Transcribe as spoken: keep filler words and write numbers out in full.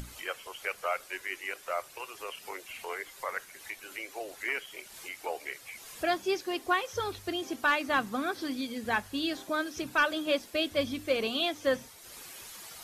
e a sociedade deveria dar todas as condições para que se desenvolvessem igualmente. Francisco, e quais são os principais avanços e desafios quando se fala em respeito às diferenças